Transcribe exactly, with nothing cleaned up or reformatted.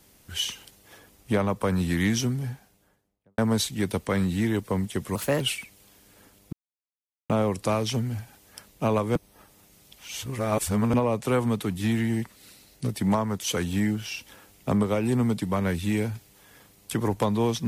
για να πανηγυρίζουμε, για να είμαστε για τα πανηγύρια, είπαμε και προχθές, να εορτάζουμε, να λαβαίνουμε σουράθεμα, να λατρεύουμε τον Κύριο, να τιμάμε τους Αγίους, να μεγαλύνουμε την Παναγία και προπαντός